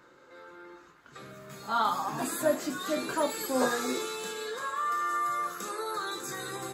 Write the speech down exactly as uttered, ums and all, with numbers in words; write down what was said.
Oh, such a good couple.